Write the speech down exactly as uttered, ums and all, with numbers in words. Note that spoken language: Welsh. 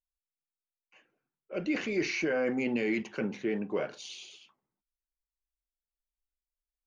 Ydych chi eisiau i mi wneud cynllun gwers?